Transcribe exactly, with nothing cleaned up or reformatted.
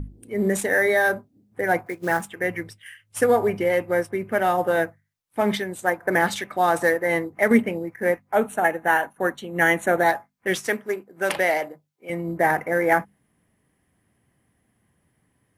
in this area, they like big master bedrooms. So what we did was we put all the functions like the master closet and everything we could outside of that fourteen nine so that there's simply the bed in that area.